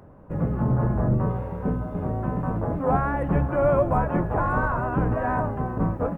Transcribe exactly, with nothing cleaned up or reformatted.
Try to do what you can, yeah.